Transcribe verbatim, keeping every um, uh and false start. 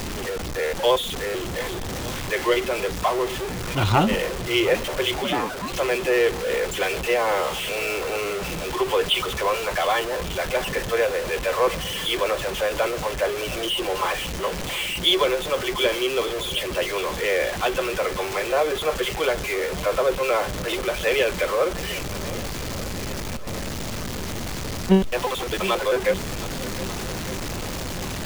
este, Oz, el, el The Great and the Powerful. Ajá. Eh, y esta película justamente eh, plantea un, un, un grupo de chicos que van a una cabaña, la clásica historia de, de terror, y bueno, se enfrentan contra el mismísimo mal, ¿no? Y bueno, es una película de mil novecientos ochenta y uno, eh, altamente recomendable. Es una película que trataba de ser una película seria de terror.